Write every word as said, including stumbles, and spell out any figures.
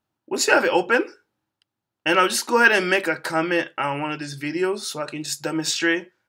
once you have it open, and I'll just go ahead and make a comment on one of these videos so I can just demonstrate